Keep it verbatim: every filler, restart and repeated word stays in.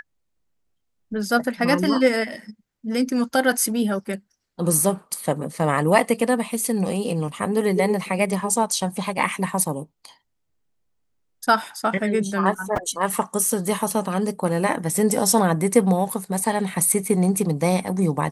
بالظبط، مع الحاجات الوقت. اللي اللي انت مضطرة تسيبيها وكده. بالظبط. ف- فمع الوقت كده بحس انه ايه، انه الحمد لله ان الحاجه دي حصلت عشان في حاجه احلى حصلت. صح، صح انا مش جدا. عارفه مش عارفه القصه دي حصلت عندك ولا لا، بس انت اصلا عديتي بمواقف مثلا حسيتي ان انت متضايقه قوي وبعد